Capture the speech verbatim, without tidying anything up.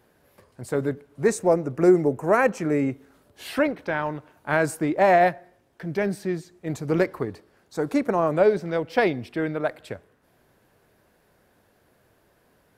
And so the, this one, the balloon, will gradually shrink down as the air condenses into the liquid. So keep an eye on those, and they'll change during the lecture.